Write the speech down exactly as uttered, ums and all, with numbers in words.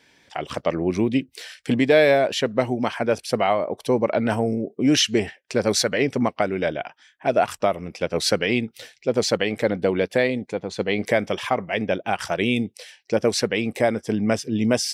على الخطر الوجودي. في البداية شبهوا ما حدث بسبعة أكتوبر أنه يشبه ثلاثة وسبعين، ثم قالوا لا لا هذا أخطر من ثلاثة وسبعين. ثلاثة وسبعين كانت دولتين، ثلاثة وسبعين كانت الحرب عند الآخرين، ثلاثة وسبعين كانت المس... اللي مس